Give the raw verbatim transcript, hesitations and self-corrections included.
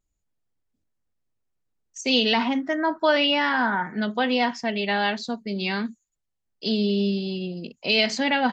Sí, la gente no podía, no podía salir a dar su opinión y eso era